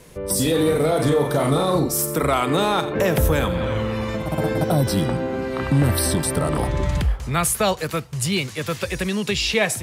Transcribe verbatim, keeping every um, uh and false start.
Телерадиоканал «Страна эф эм». Один на всю страну. Настал этот день, это, это минута счастья.